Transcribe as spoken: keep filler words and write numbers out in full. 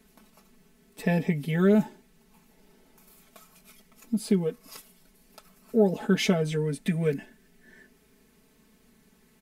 Ted Higuera. Let's see what Orel Hershiser was doing.